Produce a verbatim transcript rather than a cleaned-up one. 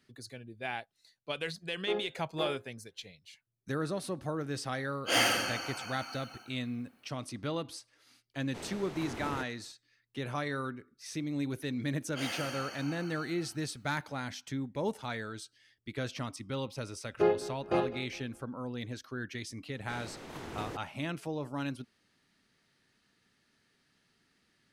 is going to do that. But there's there may be a couple other things that change. There is also part of this hire uh, that gets wrapped up in Chauncey Billups, and the two of these guys get hired seemingly within minutes of each other. And then there is this backlash to both hires because Chauncey Billups has a sexual assault allegation from early in his career. Jason Kidd has uh, a handful of run-ins with